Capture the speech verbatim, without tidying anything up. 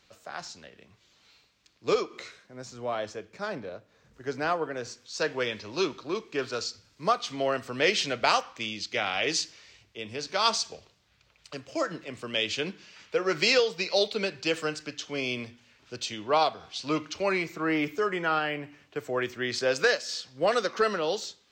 fascinating. Luke, and this is why I said kinda, because now we're going to segue into Luke. Luke gives us much more information about these guys in his gospel. Important information that reveals the ultimate difference between the two robbers. Luke twenty-three, thirty-nine to forty-three says this: one of the criminals